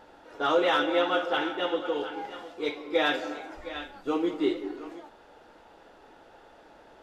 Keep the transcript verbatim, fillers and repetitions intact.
তাহলে আমি আমার চাহিদা মতো এক ক্যাশ জমিতে